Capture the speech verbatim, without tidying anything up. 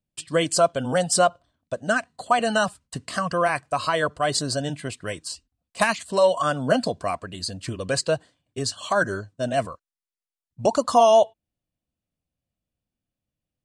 rates up and rents up, but not quite enough to counteract the higher prices and interest rates. Cash flow on rental properties in Chula Vista is harder than ever. Book a call